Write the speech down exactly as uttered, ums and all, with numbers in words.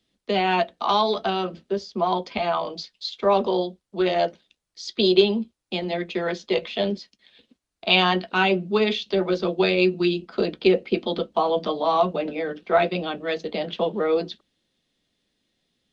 that all of the small towns struggle with speeding in their jurisdictions. And I wish there was a way we could get people to follow the law when you're driving on residential roads